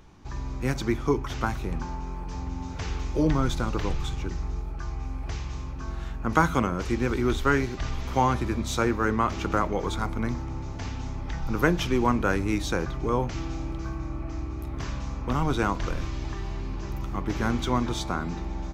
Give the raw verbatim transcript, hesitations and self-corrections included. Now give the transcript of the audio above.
He had to be hooked back in, almost out of oxygen. And back on Earth, he, never, he was very quiet, he didn't say very much about what was happening. And eventually one day he said, well, when I was out there, I began to understand